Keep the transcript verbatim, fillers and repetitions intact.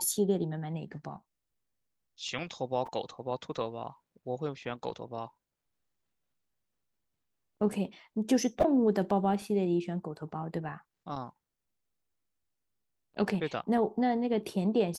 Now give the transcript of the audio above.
系列里面买哪个包？熊头包、狗头包、兔头包，我会选狗头包。OK， 就是动物的包包系列里选狗头包，对吧？嗯。OK， 对的。那那那个甜点